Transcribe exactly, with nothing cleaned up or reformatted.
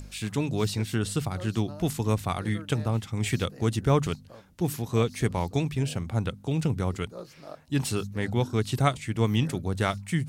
使中国刑事司法制度不符合法律正当程序的国际标准，不符合确保公平审判的公正标准。因此，美国和其他许多民主国家拒